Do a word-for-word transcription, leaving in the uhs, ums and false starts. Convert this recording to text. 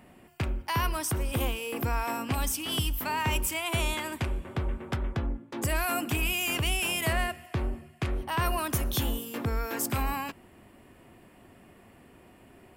I must behave, I must keep fighting. Don't give it up, I want to keep us going.